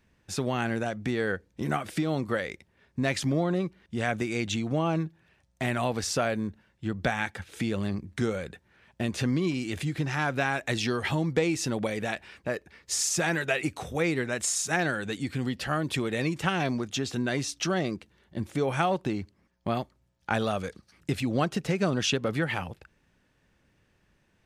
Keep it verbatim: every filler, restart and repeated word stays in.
of wine or that beer, you're not feeling great. Next morning, you have the A G one, and all of a sudden, you're back feeling good. And to me, if you can have that as your home base in a way, that that center, that equator, that center that you can return to at any time with just a nice drink and feel healthy, well, I love it. If you want to take ownership of your health,